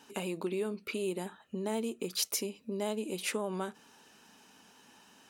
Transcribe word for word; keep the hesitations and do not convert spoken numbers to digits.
ahaiguru y'omupiira nari ekiti nari ekyoma.